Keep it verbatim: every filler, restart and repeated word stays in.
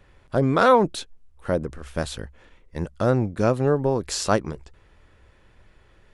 "I mount!" cried the professor in ungovernable excitement.